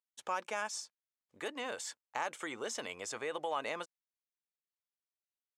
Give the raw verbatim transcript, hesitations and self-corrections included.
podcasts? Good news. Ad-free listening is available on Amazon.